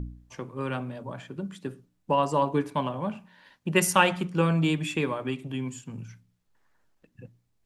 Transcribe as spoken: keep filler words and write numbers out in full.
çok öğrenmeye başladım. İşte bazı algoritmalar var. Bir de scikit-learn diye bir şey var. Belki duymuşsundur.